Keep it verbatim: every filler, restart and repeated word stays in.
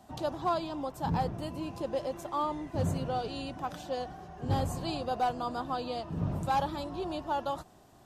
مرکب‌های متعددی که به اطعام، پذیرایی، پخش نظری و برنامه‌های فرهنگی می‌پرداخت.